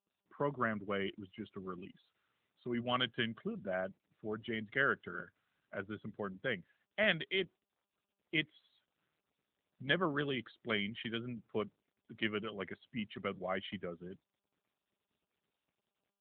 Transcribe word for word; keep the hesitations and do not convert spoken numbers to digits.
programmed way, it was just a release. So we wanted to include that for Jane's character as this important thing. And it it's never really explained. She doesn't put give it like a speech about why she does it.